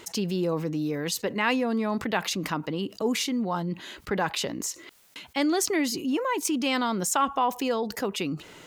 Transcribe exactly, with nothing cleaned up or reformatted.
T V over the years, but now you own your own production company, Ocean One Productions. And listeners, you might see Dan on the softball field coaching